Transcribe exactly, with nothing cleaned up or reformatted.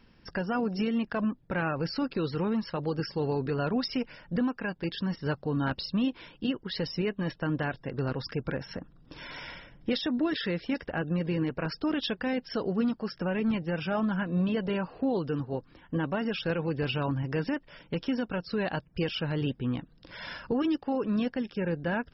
сказаў удзельнікам пра высокі ўзровень свабоды слова ў Беларусі, дэмакратычнасць закону аб СМІ і ўсесветныя стандарты беларускай прэсы. Яшчэ большы эфект ад медыйнай прасторы чакаецца ў выніку стварэння дзяржаўнага медыяхолдынгу на базе шэрагу дзяржаўных газет, які запрацуе ад першага ліпеня. У выніку некалькі рэдакцый